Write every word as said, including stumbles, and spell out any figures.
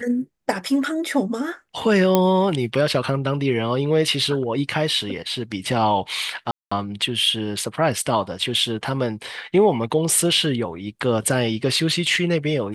嗯，打乒乓球吗？会哦，你不要小看当地人哦，因为其实我一开始也是比较，嗯，就是 surprise 到的，就是他们，因为我们公司是有一个在一个休息区那边有